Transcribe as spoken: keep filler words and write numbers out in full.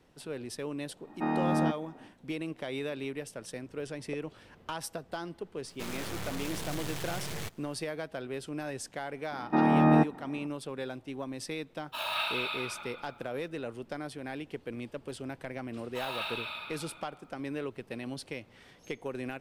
del Liceo UNESCO, y toda esa agua viene en caída libre hasta el centro de San Isidro, hasta tanto, pues, y en eso también estamos detrás, no se haga tal vez una descarga ahí a medio camino sobre la antigua meseta, eh, este, a través de la ruta nacional, y que permita pues una carga menor de agua, pero eso es parte también de lo que tenemos que, que coordinar.